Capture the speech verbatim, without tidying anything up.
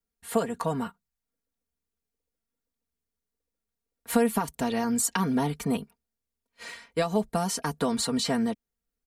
Förekomma. Författarens anmärkning. Jag hoppas att de som känner